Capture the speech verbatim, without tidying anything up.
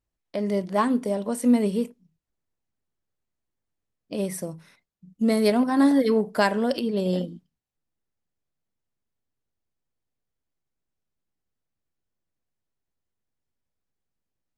El de Dante, algo así me dijiste. Eso. Me dieron ganas de buscarlo y leer.